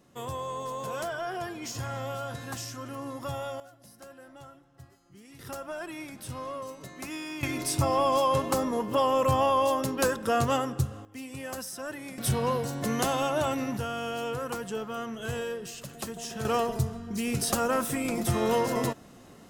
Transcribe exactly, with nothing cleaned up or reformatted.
ای شهر شلوغ از دل من، بی خبری تو، بی تابم و باران به غمم، بی اثری تو. من در عجبم عشق که چرا بی طرفی تو.